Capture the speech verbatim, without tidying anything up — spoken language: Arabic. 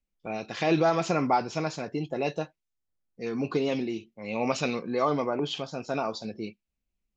فتخيل بقى مثلا بعد سنه سنتين ثلاثه ممكن يعمل ايه. يعني هو مثلا الاي اي ما بقالوش مثلا سنه او سنتين،